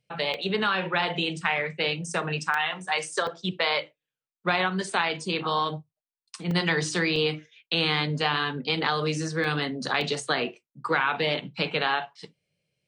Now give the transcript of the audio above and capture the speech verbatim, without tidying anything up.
it. Even though I've read the entire thing so many times, I still keep it right on the side table in the nursery and um, in Eloise's room. And I just like grab it and pick it up